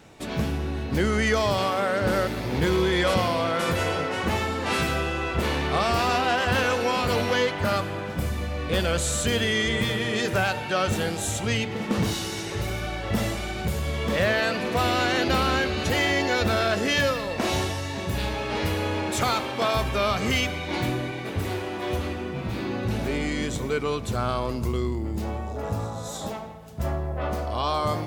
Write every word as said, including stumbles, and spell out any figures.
New York, New York, I want to wake up in a city that doesn't sleep and find I'm king of the hill, top of the heap. These little town blues are